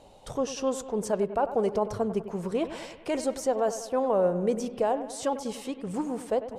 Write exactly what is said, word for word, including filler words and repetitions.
Autre chose qu'on ne savait pas, qu'on est en train de découvrir, quelles observations euh, médicales, scientifiques vous vous faites